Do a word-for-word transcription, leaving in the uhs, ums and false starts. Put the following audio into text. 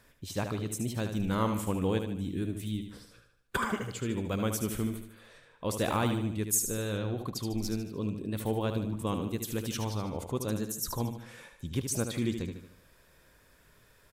Ich sage euch jetzt nicht halt die Namen von Leuten, die irgendwie, Entschuldigung, bei Mainz null fünf aus der A-Jugend jetzt äh, hochgezogen sind und in der Vorbereitung gut waren und jetzt vielleicht die Chance haben, auf Kurzeinsätze zu kommen. Die gibt es natürlich. Da